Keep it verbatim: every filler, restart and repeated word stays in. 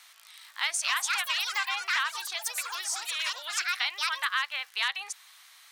Als erste Rednerin darf ich jetzt begrüßen die Rosi Krenn von der A G Wehrdienst.